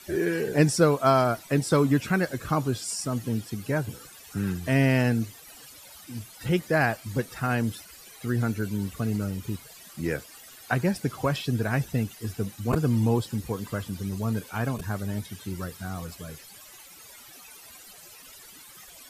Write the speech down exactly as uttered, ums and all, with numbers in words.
Yeah. And so, uh, and so you're trying to accomplish something together, mm. and take that, but times three hundred twenty million people. Yeah. I guess the question that I think is the one of the most important questions, and the one that I don't have an answer to right now, is like,